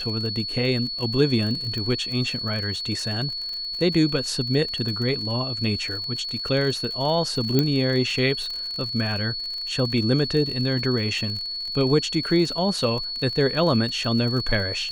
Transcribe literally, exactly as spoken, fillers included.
over the decay and oblivion into which ancient writers descend, they do but submit to the great law of nature, which declares that all sublunary shapes of matter shall be limited in their duration, but which decrees also that their elements shall never perish,